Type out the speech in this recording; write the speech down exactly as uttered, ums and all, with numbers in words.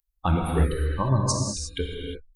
I'm afraid I can't, Doctor